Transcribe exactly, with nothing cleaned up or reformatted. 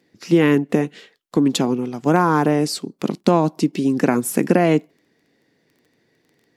Il cliente cominciavano a lavorare su prototipi in gran segreto.